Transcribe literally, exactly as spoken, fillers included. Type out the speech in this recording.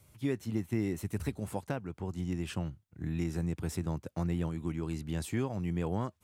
Qui a-t-il été ? C'était très confortable pour Didier Deschamps les années précédentes, en ayant Hugo Lloris bien sûr en numéro un